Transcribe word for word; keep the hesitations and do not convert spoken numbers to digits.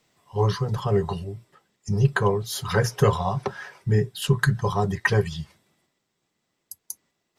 Rejoindra le groupe et Nichols restera mais s'occupera des claviers.